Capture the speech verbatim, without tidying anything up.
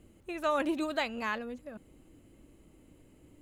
อีกสองอาทิตย์ดูแต่งงานแล้วไม่ใช่เหรอ